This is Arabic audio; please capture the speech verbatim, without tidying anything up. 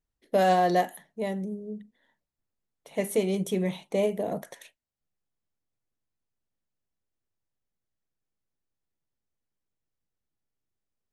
فلا يعني تحسي ان انتي محتاجة اكتر.